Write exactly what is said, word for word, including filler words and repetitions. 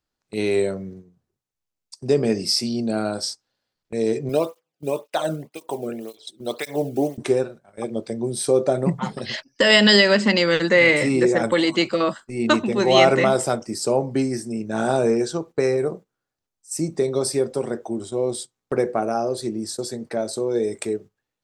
eh, de medicinas, eh, no, no tanto como en los... No tengo un búnker, a ver, no tengo un sótano. Todavía no llego a ese nivel de, de Sí, ser ah, político sí, ni tengo pudiente. armas antizombies ni nada de eso, pero sí tengo ciertos recursos preparados y listos en caso de que